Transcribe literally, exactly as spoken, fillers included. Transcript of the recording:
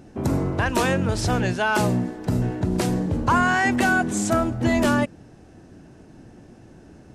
And when the sun is out, I've got something I